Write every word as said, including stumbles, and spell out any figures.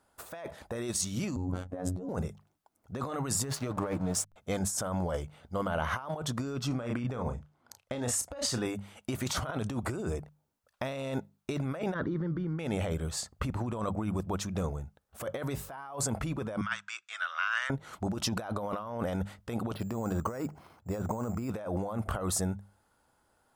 fact that it's you that's doing it. They're going to resist your greatness in some way, no matter how much good you may be doing. And especially if you're trying to do good. And it may not even be many haters, people who don't agree with what you're doing. For every thousand people that might be in line with what you got going on and think what you're doing is great, there's going to be that one person